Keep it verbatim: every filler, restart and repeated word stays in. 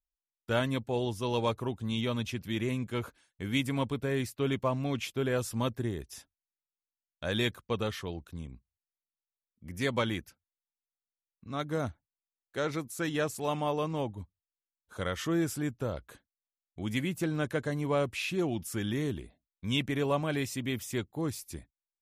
Таня ползала вокруг нее на четвереньках, видимо, пытаясь то ли помочь, то ли осмотреть. Олег подошел к ним. «Где болит?» «Нога. Кажется, я сломала ногу». «Хорошо, если так. Удивительно, как они вообще уцелели, не переломали себе все кости,